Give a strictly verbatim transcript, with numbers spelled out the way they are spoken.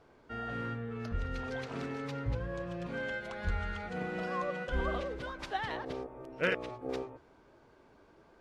Oh no, not that! Hey.